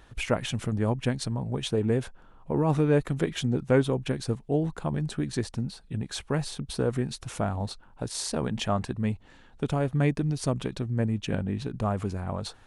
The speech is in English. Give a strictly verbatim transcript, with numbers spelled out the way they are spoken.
abstraction from the objects among which they live, or rather their conviction that those objects have all come into existence in express subservience to fowls, has so enchanted me that I have made them the subject of many journeys at divers hours.